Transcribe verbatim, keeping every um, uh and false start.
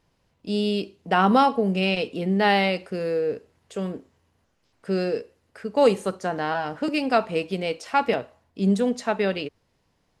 이 남아공에 옛날 그 좀 그 그거 있었잖아. 흑인과 백인의 차별, 인종 차별이.